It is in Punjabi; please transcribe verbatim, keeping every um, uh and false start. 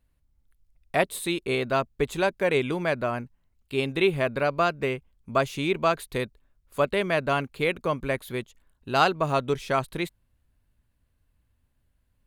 ਐੱਚ ਸੀ ਏ ਦਾ ਪਿਛਲਾ ਘਰੇਲੂ ਮੈਦਾਨ ਕੇਂਦਰੀ ਹੈਦਰਾਬਾਦ ਦੇ ਬਸ਼ੀਰਬਾਗ ਸਥਿਤ ਫਤਿਹ ਮੈਦਾਨ ਖੇਡ ਕੰਪਲੈਕਸ ਵਿੱਚ ਲਾਲ ਬਹਾਦੁਰ ਸ਼ਾਸਤਰੀ